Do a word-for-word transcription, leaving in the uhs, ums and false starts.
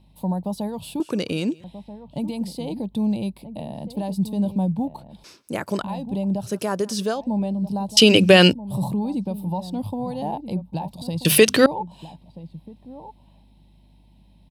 voor, maar ik was daar heel erg zoekende in. En ik denk zeker toen ik uh, twintig twintig mijn boek ja, kon uitbrengen, dacht ik, ja, dit is wel het moment om te laten zien. Ik ben gegroeid, ik ben volwassener geworden. Ik blijf nog steeds een fit girl.